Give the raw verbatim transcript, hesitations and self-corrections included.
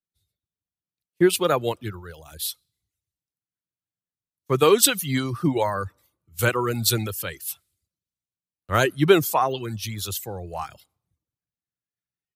Here's what I want you to realize. For those of you who are veterans in the faith, all right, you've been following Jesus for a while.